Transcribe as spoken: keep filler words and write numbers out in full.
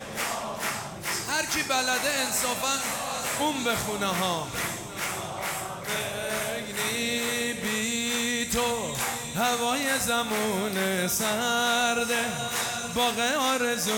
هر کی بلده انصافا اون بخونه ها. بگنی بی تو هوای زمان سرده باغ آرزو